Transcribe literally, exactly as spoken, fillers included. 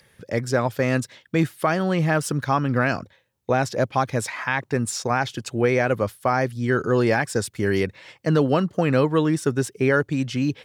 Exile fans may finally have some common ground. Last Epoch has hacked and slashed its way out of a five-year early access period, and the one point oh release of this A R P G